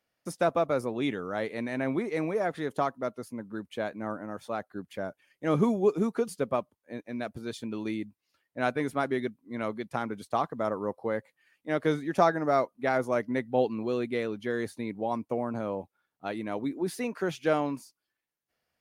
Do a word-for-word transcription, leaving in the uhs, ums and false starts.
to step up as a leader, right? And and and we and we actually have talked about this in the group chat, in our in our Slack group chat. You know, who who could step up in, in that position to lead? And I think this might be a good, you know, good time to just talk about it real quick. You know, because you're talking about guys like Nick Bolton, Willie Gay, L'Jarius Sneed, Juan Thornhill. Uh, you know, we we've seen Chris Jones